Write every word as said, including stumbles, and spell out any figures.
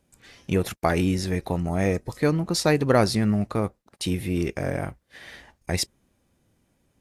em outro país, ver como é, porque eu nunca saí do Brasil, nunca tive é, a